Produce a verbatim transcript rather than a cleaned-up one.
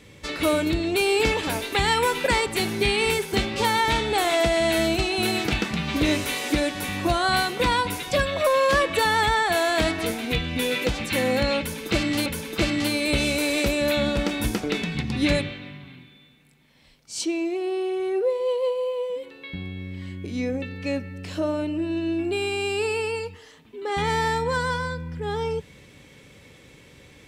คนนี้หากแม้ว่าใครจะดีสักแค่ไหนหยุดหยุดความรักทั้งหัวใจจะหยุดอยู่กับเธอคนนี้คนเดียวหยุดชีวิตหยุดกับคนนี้